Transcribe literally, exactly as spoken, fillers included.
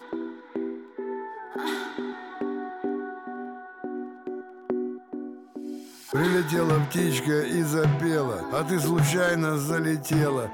Прилетела птичка и запела, а ты случайно залетела.